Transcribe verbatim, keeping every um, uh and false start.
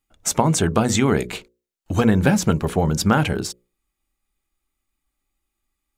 Sponsored by Zurich. When investment performance matters,